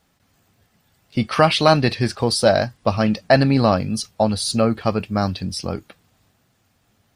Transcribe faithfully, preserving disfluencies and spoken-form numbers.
He crash-landed his Corsair behind enemy lines on a snow-covered mountain slope.